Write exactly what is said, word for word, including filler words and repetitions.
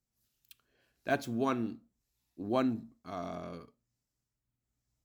That's one one uh,